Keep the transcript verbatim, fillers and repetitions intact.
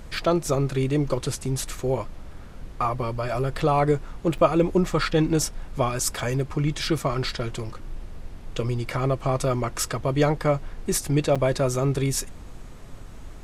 stand Sandri dem Gottesdienst vor. Aber bei aller Klage und bei allem Unverständnis war es keine politische Veranstaltung. Dominikanerpater Max Capabianca ist Mitarbeiter Sandris